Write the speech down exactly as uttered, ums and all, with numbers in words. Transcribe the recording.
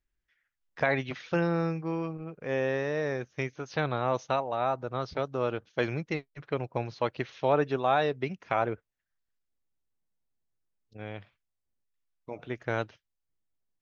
Carne de frango, é sensacional, salada, nossa, eu adoro. Faz muito tempo que eu não como, só que fora de lá é bem caro. É complicado.